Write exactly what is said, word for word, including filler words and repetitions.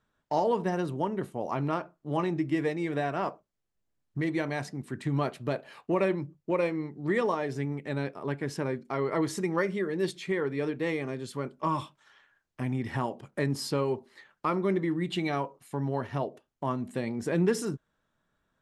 All of that is wonderful. I'm not wanting to give any of that up. Maybe I'm asking for too much, but what I'm what I'm realizing, and I, like I said, I, I I was sitting right here in this chair the other day, and I just went, oh, I need help. And so I'm going to be reaching out for more help on things. And this is